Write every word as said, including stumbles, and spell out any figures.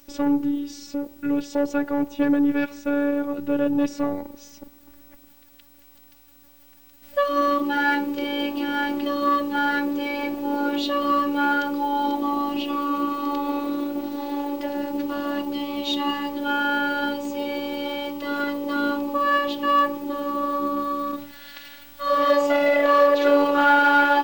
cent dix, le cent cinquantième anniversaire de la naissance.